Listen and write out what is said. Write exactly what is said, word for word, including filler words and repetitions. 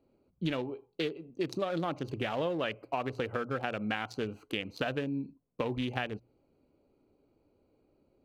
you know, it, it's not it's not just Gallo. Like, obviously, Herder had a massive game seven. Bogey had his